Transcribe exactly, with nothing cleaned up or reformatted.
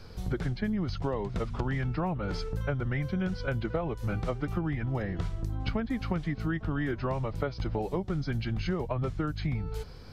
the continuous growth of Korean dramas, and the maintenance and development of the Korean wave. twenty twenty-three Korea Drama Festival opens in Jeonju on the thirteenth.